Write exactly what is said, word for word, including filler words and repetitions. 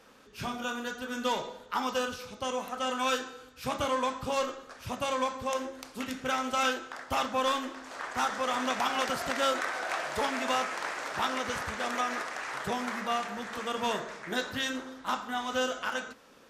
সংগ্রামী নেতৃবৃন্দ, আমাদের সতেরো হাজার নয় সতেরো লক্ষ সতেরো লক্ষ যদি প্রাণ যায়, তারপর তারপর আমরা বাংলাদেশ থেকে জঙ্গিবাদ বাংলাদেশ থেকে আমরা জঙ্গিবাদ মুক্ত করব। নেত্রী, আপনি আমাদের আরেক